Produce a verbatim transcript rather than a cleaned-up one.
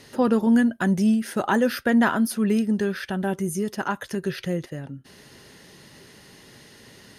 Anforderungen an die für alle Spender anzulegende standardisierte Akte gestellt werden.